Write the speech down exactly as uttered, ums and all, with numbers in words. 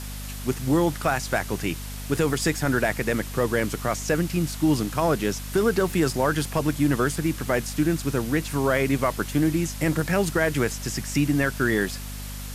With world-class faculty, with over six hundred academic programs across seventeen schools and colleges, Philadelphia's largest public university provides students with a rich variety of opportunities and propels graduates to succeed in their careers.